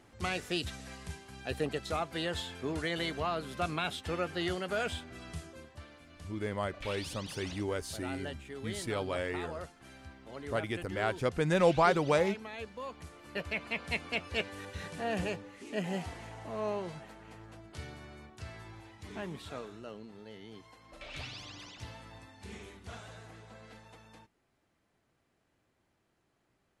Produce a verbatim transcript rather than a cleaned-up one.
My feet. I think it's obvious who really was the master of the universe. Who they might play, some say U S C, U C L A, or try to get the matchup. And then, oh, by the way... my book. Oh, I'm so lonely.